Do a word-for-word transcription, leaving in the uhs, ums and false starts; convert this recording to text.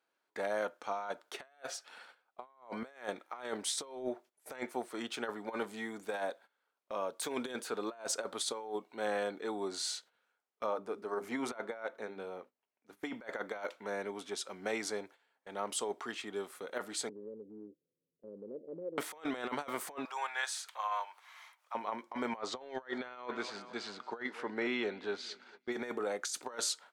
Dad Podcast. Oh man, I am so thankful for each and every one of you that uh, tuned in to the last episode. Man, it was uh, the the reviews I got and the the feedback I got. Man, it was just amazing, and I'm so appreciative for every single one of you. Um, and I'm, I'm having fun, man. I'm having fun doing this. Um, I'm, I'm I'm in my zone right now. This is this is great for me, and just being able to express